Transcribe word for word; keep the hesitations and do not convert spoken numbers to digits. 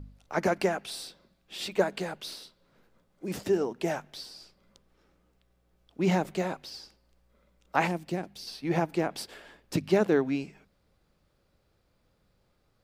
I got gaps. She got gaps. We fill gaps. We have gaps. I have gaps. You have gaps. Together we